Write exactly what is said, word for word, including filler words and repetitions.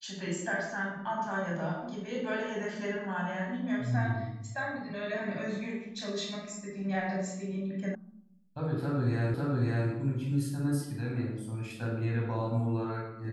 işte istersen Antalya'da gibi böyle hedeflerim var yani. Bilmiyorum, sen Hmm. ister miydin öyle hani özgür çalışmak istediğin yerden istediğin ülkeden? Tabii tabii yani tabii yani bunu kim istemez ki değil mi? Yani sonuçta bir yere bağımlı olarak